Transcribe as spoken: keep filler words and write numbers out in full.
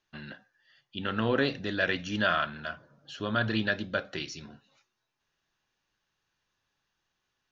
in onore della regina Anna, sua madrina di battesimo.